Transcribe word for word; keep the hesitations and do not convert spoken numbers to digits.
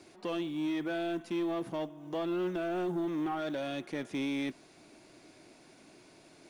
الطيبات وفضلناهم على كثير